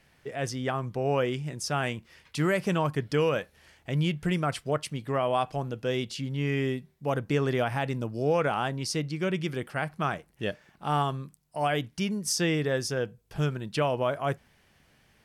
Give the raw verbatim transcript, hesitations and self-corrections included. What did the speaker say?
as a young boy and saying, do you reckon I could do it? And you'd pretty much watch me grow up on the beach. You knew what ability I had in the water, and you said, you got to give it a crack, mate. Yeah. Um, I didn't see it as a permanent job. I, I